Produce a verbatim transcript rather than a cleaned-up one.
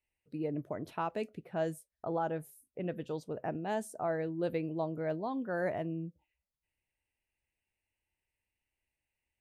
be an important topic because a lot of individuals with M S are living longer and longer, and